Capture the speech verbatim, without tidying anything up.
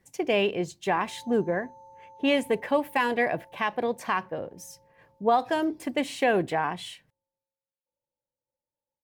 Today is Josh Luger. He is the co-founder of Capital Tacos. Welcome to the show, Josh.